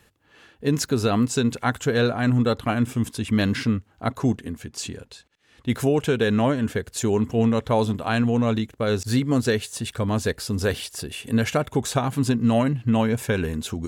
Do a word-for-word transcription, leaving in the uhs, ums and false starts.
Insgesamt sind aktuell hundertdreiundfünfzig Menschen akut infiziert. Die Quote der Neuinfektion pro hunderttausend Einwohner liegt bei siebenundsechzig Komma sechsundsechzig. In der Stadt Cuxhaven sind neun neue Fälle hinzugefügt.